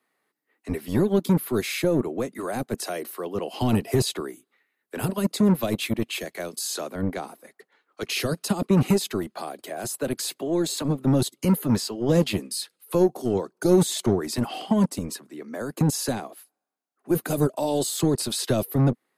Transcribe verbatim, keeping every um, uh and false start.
And if you're looking for a show to whet your appetite for a little haunted history, then I'd like to invite you to check out Southern Gothic, a chart-topping history podcast that explores some of the most infamous legends, folklore, ghost stories, and hauntings of the American South. We've covered all sorts of stuff from the